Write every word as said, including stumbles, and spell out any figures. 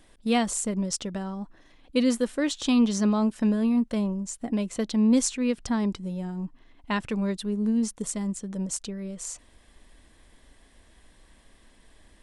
"Yes," said Mister Bell, "it is the first changes among familiar things that make such a mystery of time to the young. Afterwards we lose the sense of the mysterious."